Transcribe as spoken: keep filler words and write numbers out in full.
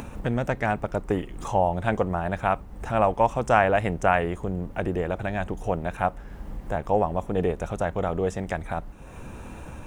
เป็นมาตรการปกติของทางกฎหมายนะครับทางเราก็เข้าใจและเห็นใจคุณอดิเดชและพนักงานทุกคนนะครับแต่ก็หวังว่าคุณอดิเดชจะเข้าใจพวกเราด้วยเช่นกันครับ